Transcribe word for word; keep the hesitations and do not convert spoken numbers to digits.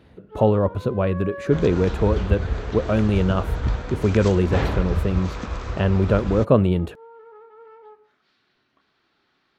the polar opposite way that it should be. We're taught that we're only enough if we get all these external things and we don't work on the internal.